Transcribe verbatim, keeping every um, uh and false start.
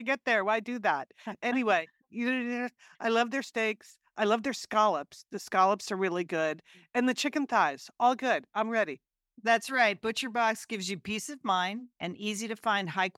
get there? Why do that? Anyway, you, I love their steaks. I love their scallops. The scallops are really good. And the chicken thighs, all good. I'm ready. That's right. ButcherBox gives you peace of mind and easy to find high